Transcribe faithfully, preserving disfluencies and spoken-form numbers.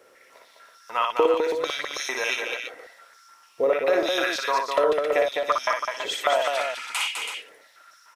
And I've always been that when I do this, it's going to turn the cat back just fast.